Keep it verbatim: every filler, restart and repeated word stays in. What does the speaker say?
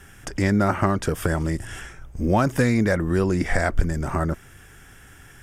In the Hunter family, one thing that really happened in the Hunter